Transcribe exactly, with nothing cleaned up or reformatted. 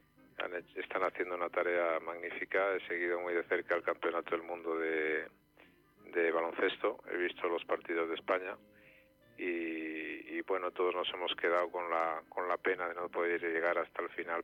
Han hecho, están haciendo una tarea magnífica. He seguido muy de cerca el Campeonato del Mundo de, de baloncesto. He visto los partidos de España y, y bueno, todos nos hemos quedado con la con la pena de no poder llegar hasta el final.